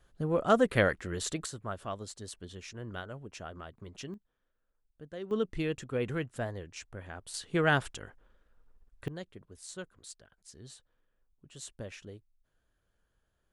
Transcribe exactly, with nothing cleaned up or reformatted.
There were other characteristics of my father's disposition and manner which I might mention, but they will appear to greater advantage, perhaps, hereafter, connected with circumstances which especially